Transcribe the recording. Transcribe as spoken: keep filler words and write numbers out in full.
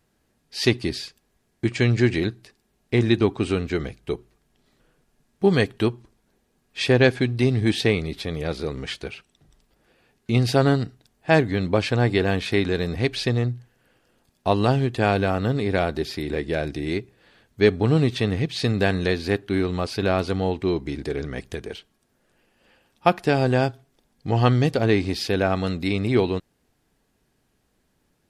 sekiz. Üçüncü cilt elli dokuzuncu mektup. Bu mektup Şerefüddin Hüseyin için yazılmıştır. İnsanın her gün başına gelen şeylerin hepsinin Allahü Teala'nın iradesiyle geldiği ve bunun için hepsinden lezzet duyulması lazım olduğu bildirilmektedir. Hak Teâlâ Muhammed aleyhisselam'ın dini yolun